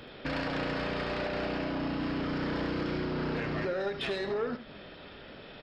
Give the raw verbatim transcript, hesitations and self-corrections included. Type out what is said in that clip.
Third chamber.